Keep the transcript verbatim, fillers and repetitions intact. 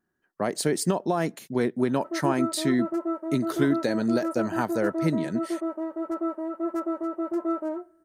right? So it's not like we're, we're not trying to include them and let them have their opinion.